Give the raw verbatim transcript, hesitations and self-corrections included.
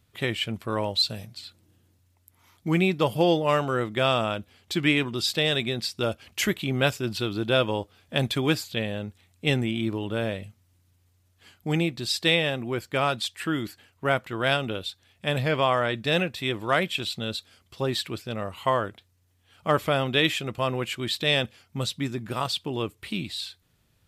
Occasion for all saints. We need the whole armor of God to be able to stand against the tricky methods of the devil and to withstand in the evil day. We need to stand with God's truth wrapped around us and have our identity of righteousness placed within our heart. Our foundation upon which we stand must be the gospel of peace.